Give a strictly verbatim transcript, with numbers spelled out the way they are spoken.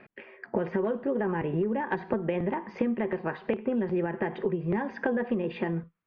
Qualsevol programari lliure es pot vendre sempre que es respectin les llibertats originals que el defineixen.